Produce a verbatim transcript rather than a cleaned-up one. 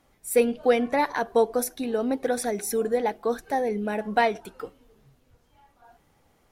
Se encuentra a pocos kilómetros al sur de la costa del mar Báltico.